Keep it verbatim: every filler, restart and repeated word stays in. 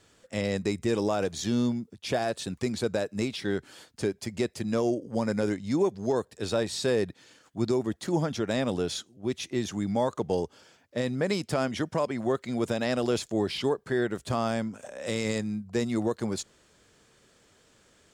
and they did a lot of Zoom chats and things of that nature to, to get to know one another. You have worked, as I said, with over two hundred analysts, which is remarkable. And many times you're probably working with an analyst for a short period of time, and then you're working with